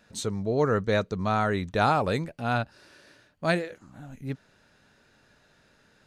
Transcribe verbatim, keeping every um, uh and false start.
some water about the Marie Darling. Uh, mate, you